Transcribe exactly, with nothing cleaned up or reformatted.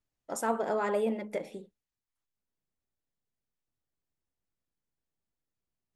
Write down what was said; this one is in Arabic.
صعب قوي عليا ان ابدا فيه.